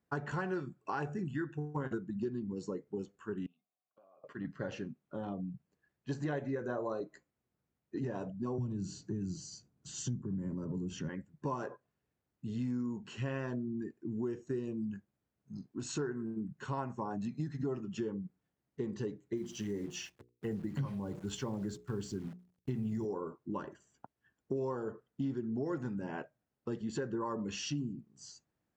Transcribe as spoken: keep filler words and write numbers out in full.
I kind of, I think your point at the beginning was like, was pretty, uh, pretty prescient. Um, just the idea that like, yeah, no one is, is Superman level of strength, but you can, within certain confines, you, you could go to the gym and take H G H and become like the strongest person in your life. Or even more than that, like you said, there are machines